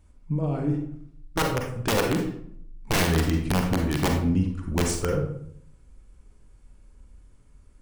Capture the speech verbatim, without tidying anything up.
My birthday, my lady concluded in a meek whisper.